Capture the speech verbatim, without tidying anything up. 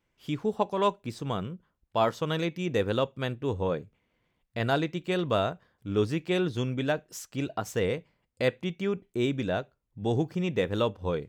শিশুসকলক কিছুমান পাৰ্চনেলিটি ডেভেলপমেণ্টো হয়, এনালিটিকেল বা লজিকেল যোনবিলাক স্কিল আছে এপটিটিউড এইবিলাক বহুখিনি ডেভেলপ হয়